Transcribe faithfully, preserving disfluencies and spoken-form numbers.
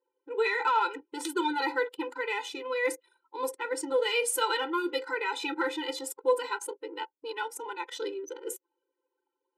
wear. Um, this is the one that I heard Kim Kardashian wears almost every single day, so, and I'm not a big Kardashian person, it's just cool to have something that, you know, someone actually uses.